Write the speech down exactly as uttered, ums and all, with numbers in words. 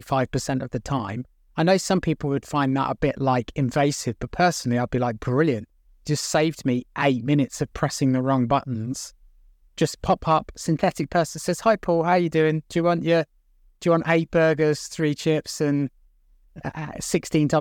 five percent of the time. I know some people would find that a bit like invasive, but personally, I'd be like, brilliant. Just saved me eight minutes of pressing the wrong buttons. Just pop up, synthetic person says, hi, Paul, how you doing? Do you want your, do you want eight burgers, three chips and uh, sixteen